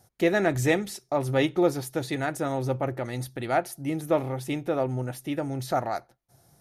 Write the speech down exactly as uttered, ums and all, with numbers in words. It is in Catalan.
Queden exempts els vehicles estacionats en els aparcaments privats dins del recinte del monestir de Montserrat.